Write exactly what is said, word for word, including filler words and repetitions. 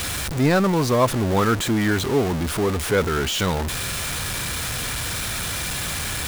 The animal is often one or two years old before the feather is shown.